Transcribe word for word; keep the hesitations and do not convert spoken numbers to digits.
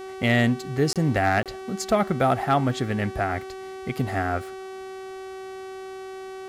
and this and that. Let's talk about how much of an impact it can have